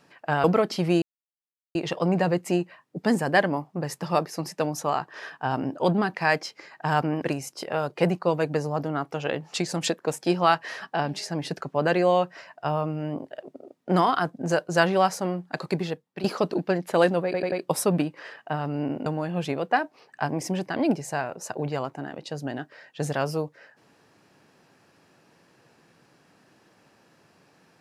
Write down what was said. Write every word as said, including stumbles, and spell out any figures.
dobrotivý, že on mi dá veci úplne zadarmo, bez toho, aby som si to musela um, odmakať, um, prísť uh, kedykoľvek bez ohľadu na to, že či som všetko stihla, um, či sa mi všetko podarilo. Um, no a za- zažila som ako keby, že príchod úplne celej novej osoby um, do môjho života a myslím, že tam niekde sa, sa udiala tá najväčšia zmena, že zrazu